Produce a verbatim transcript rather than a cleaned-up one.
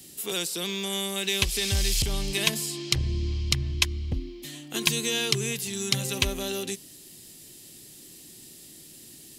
Furthermore, they hope they're not the strongest. And to get with you, not survive all the